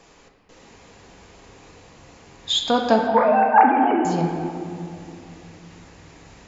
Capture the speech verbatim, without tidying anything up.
Что такое Зи?